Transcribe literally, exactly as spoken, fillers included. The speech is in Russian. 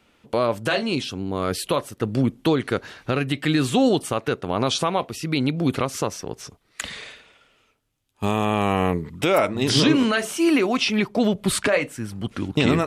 в дальнейшем ситуация-то будет только радикализовываться от этого, она же сама по себе не будет рассасываться. А, да, джин насилия очень легко выпускается из бутылки. Не, ну,